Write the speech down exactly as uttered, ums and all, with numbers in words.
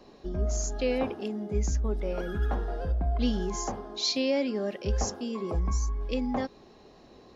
stayed in this hotel? Please share your experience in the